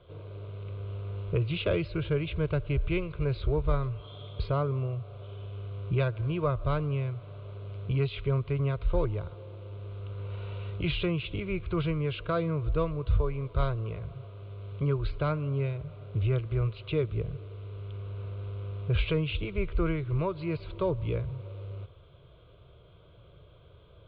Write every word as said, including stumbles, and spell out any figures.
Dzisiaj słyszeliśmy takie piękne słowa psalmu: jak miła, Panie, jest świątynia Twoja i szczęśliwi, którzy mieszkają w domu Twoim, Panie, nieustannie wielbiąc Ciebie. Szczęśliwi, których moc jest w Tobie,